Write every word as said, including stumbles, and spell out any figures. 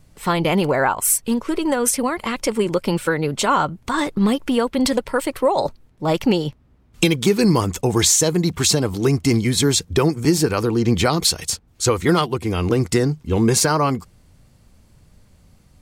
find anywhere else, including those who aren't actively looking for a new job, but might be open to the perfect role, like me. In a given month, over seventy percent of LinkedIn users don't visit other leading job sites. So if you're not looking on LinkedIn, you'll miss out on...